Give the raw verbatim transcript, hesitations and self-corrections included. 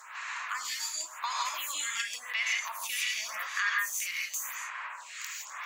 I hope all of you have the best of your health and spirit.